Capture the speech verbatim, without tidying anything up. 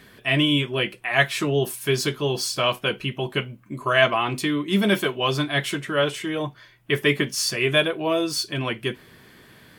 any, like, actual physical stuff that people could grab onto, even if it wasn't extraterrestrial, if they could say that it was and, like, get